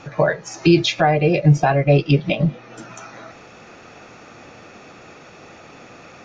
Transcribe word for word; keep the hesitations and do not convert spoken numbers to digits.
reports each Friday and Saturday evening.